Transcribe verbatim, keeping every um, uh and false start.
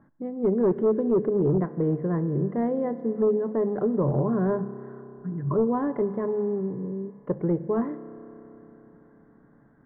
Những người kia có nhiều kinh nghiệm, đặc biệt là những cái sinh viên ở bên Ấn Độ hả, giỏi quá, cạnh tranh kịch liệt quá.